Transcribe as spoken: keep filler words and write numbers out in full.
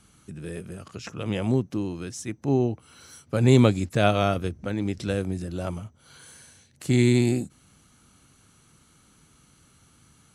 ואחרי שכולם ימותו, וסיפור, ואני עם הגיטרה, ואני מתלהב מזה. למה? כי...